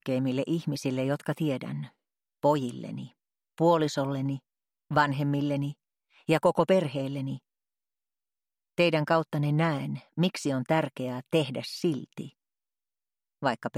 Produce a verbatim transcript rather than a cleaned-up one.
rakkeimmille ihmisille, jotka tiedän, pojilleni, puolisolleni, vanhemmilleni ja koko perheelleni. Teidän kauttanne näen, miksi on tärkeää tehdä silti, vaikka